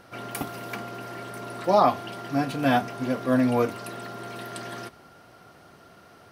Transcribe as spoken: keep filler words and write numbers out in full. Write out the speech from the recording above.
Wow, imagine that. We got burning wood.